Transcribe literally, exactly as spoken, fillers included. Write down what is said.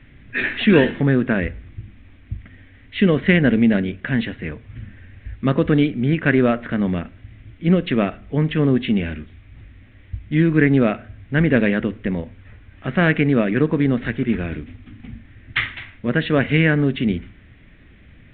主を褒め歌え。主の聖なる皆に感謝せよ。まことに御怒りはつかの間、命は恩寵のうちにある。夕暮れには涙が宿っても、朝明けには喜びの叫びがある。私は平安のうちに